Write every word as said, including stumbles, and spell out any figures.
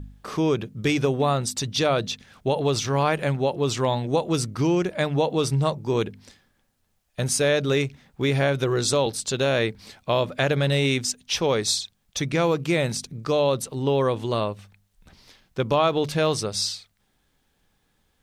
could be the ones to judge what was right and what was wrong, what was good and what was not good. And sadly, we have the results today of Adam and Eve's choice to go against God's law of love. The Bible tells us